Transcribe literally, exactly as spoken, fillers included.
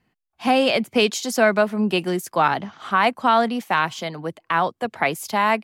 Hey, it's Paige DeSorbo from Giggly Squad. High quality fashion without the price tag.